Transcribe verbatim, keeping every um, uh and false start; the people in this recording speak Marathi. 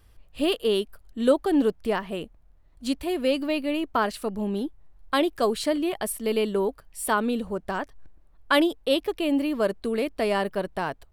हे एक लोकनृत्य आहे जिथे वेगवेगळी पार्श्वभूमी आणि कौशल्ये असलेले लोक सामील होतात आणि एककेंद्री वर्तुळे तयार करतात.